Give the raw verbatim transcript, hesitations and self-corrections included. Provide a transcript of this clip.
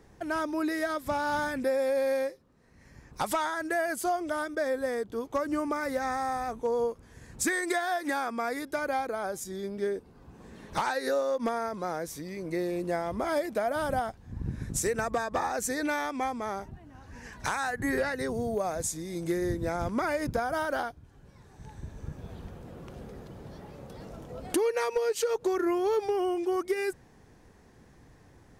Namuli afande afande songa mbele tuko nyuma yako singe nyama itarara singe ayo mama singe nyama itarara sina baba sina mama adi ali huwa singe nyama itarara. Tunamshukuru Mungu.